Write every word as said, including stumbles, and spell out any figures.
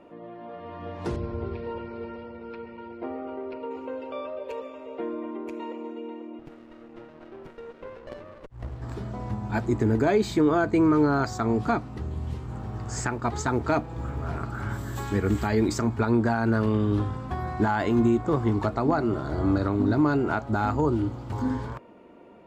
At ito na guys yung ating mga sangkap. Sangkap-sangkap. Uh, meron tayong isang plangga ng laing dito, yung katawan, uh, merong laman at dahon.